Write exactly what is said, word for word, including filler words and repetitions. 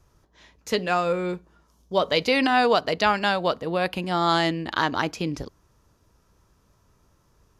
to know what they do know, what they don't know, what they're working on. Um, I tend to